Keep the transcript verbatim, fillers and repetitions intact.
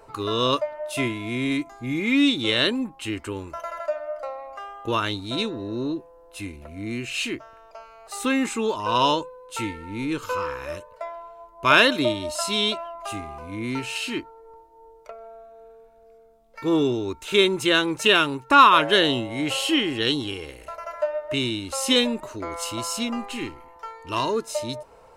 格据于鱼言之中，管夷吾举于市，孙叔敖举于海，百里奚举于市。故天将降大任于世人也，必先苦其心志，劳其